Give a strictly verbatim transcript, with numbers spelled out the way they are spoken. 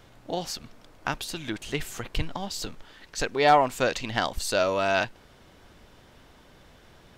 Awesome. Absolutely freaking awesome. Except we are on thirteen health, so, uh...